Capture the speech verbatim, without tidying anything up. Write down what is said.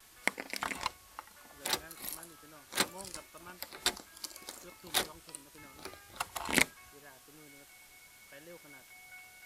นั้นประมาณนี้พี่น้องชั่วโมงกับประมาณเกือบทุ่มสองทุ่มนะพี่น้องเวลาตัวมือนี่ไปเร็วขนาด